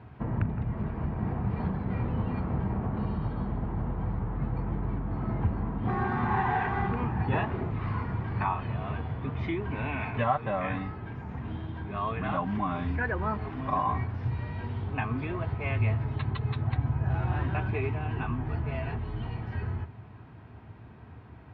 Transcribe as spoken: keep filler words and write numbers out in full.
Chết. Trời ơi, chút xíu nữa. Chết rồi. Rồi đó. Đụng rồi. Có đụng không? Có. Nằm dưới bánh xe kìa. Taxi đó nằm bánh xe đó.